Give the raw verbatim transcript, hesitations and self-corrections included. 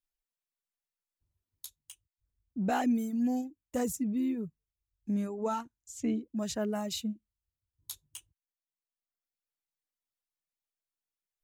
Bámi mú tẹ́sbíù mi wá sí mọ́ṣáláṣí.